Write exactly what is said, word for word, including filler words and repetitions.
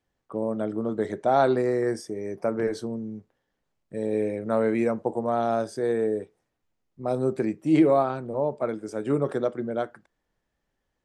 con algunos vegetales, eh, tal vez un, eh, una bebida un poco más, eh, más nutritiva, ¿no? Para el desayuno, que es la primera